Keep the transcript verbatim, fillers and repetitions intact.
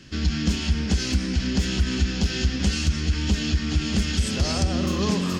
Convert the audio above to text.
Старуха